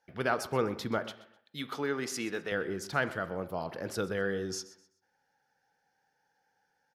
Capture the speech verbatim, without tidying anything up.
without spoiling too much, you clearly see that there is time travel involved. And so there is